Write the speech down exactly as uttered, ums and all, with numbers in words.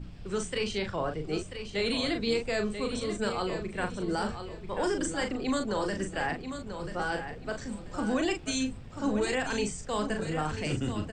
Hoeveel stress jy gehad het, nie? Nou hierdie hele week um, fokus ons nou al op die krag van lag, maar ons het besluit om iemand nader te trek wat, wat gewoonlik die gehore aan die skater lag het.